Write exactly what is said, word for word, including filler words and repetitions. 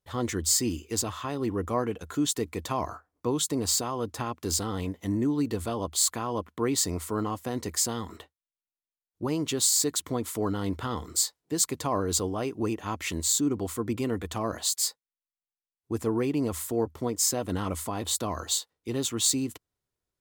one hundred C is a highly regarded acoustic guitar, boasting a solid top design and newly developed scalloped bracing for an authentic sound. Weighing just six point four nine pounds, this guitar is a lightweight option suitable for beginner guitarists. With a rating of four point seven out of five stars, it has received